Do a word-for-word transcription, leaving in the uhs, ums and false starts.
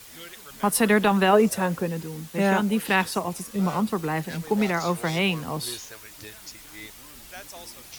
Had zij er dan wel iets aan kunnen doen? Weet ja. je, en die vraag zal altijd in mijn antwoord blijven. En kom je daar overheen als